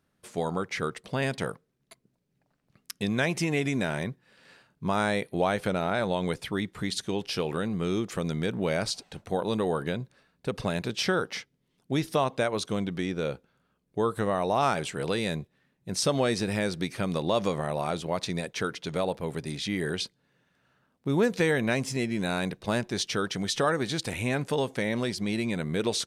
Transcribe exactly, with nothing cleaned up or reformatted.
former church planter. In nineteen eighty-nine, my wife and I, along with three preschool children, moved from the Midwest to Portland, Oregon, to plant a church. We thought that was going to be the work of our lives, really, and in some ways it has become the love of our lives, watching that church develop over these years. We went there in nineteen eighty-nine to plant this church, and we started with just a handful of families meeting in a middle